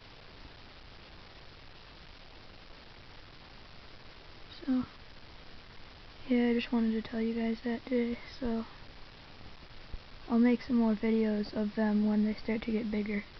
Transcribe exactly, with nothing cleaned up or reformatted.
So, yeah, I just wanted to tell you guys that today, so I'll make some more videos of them when they start to get bigger.